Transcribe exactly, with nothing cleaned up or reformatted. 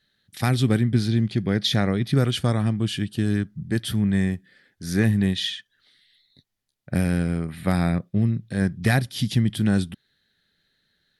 فرض رو بر این بذاریم که باید شرایطی براش فراهم باشه که بتونه ذهنش و اون درکی که میتونه از